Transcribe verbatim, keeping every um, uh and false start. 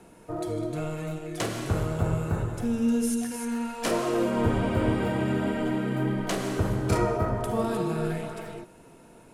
Tonight, tonight, the sky, twilight.